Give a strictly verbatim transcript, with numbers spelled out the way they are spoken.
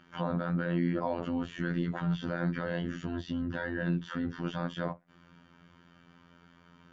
本版本于澳洲雪梨昆士兰表演艺术中心担任崔普上校。